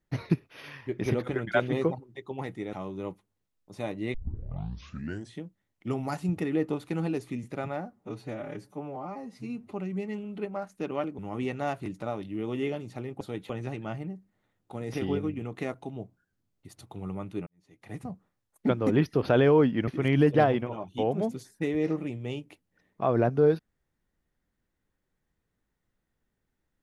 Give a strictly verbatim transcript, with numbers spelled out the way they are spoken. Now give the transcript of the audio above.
Yo, yo Ese lo que no cambio entiendo es esa gráfico, gente cómo se tira a drop. O sea, llega un silencio. Lo más increíble de todo es que no se les filtra nada. O sea, es como, ah, sí, por ahí viene un remaster o algo. No había nada filtrado. Y luego llegan y salen con, con esas imágenes, con ese juego, y sí, uno queda como, ¿y esto cómo lo mantuvieron en secreto? cuando listo, sale hoy y no Esto disponible será ya y un no, trabajito, ¿cómo? esto es severo remake. Hablando de